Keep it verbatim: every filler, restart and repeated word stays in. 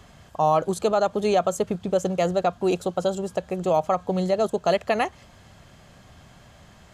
और उसके बाद आपको जो यहाँ पर से फिफ्टी परसेंट कैशबैक आपको एक सौ पचास रुपीज़ तक के जो ऑफर आपको मिल जाएगा उसको कलेक्ट करना है।